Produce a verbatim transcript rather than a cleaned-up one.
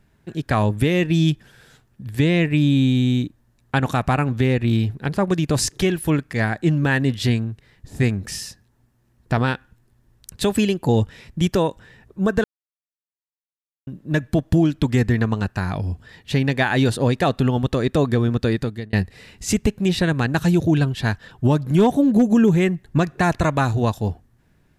ikaw very very ano ka, parang very ano tawag mo dito, skillful ka in managing things. Tama? So feeling ko dito madalas nagpo-pull together ng mga tao. Siya yung nag-aayos. O ikaw, tulungan mo to, ito, gawin mo to, ito, ganyan. Si technician naman, nakayuko lang siya. Huwag niyo akong guguluhin, magtatrabaho ako.